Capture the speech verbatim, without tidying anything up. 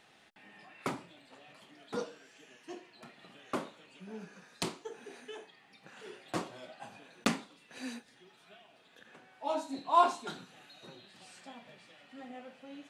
Austin, Austin! Stop it. Can I have it, please?